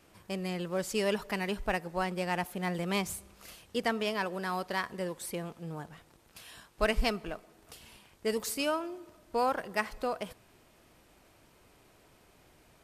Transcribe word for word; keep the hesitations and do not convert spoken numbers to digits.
en el bolsillo de los canarios para que puedan llegar a final de mes, y también alguna otra deducción nueva. Por ejemplo, deducción por gasto escolar.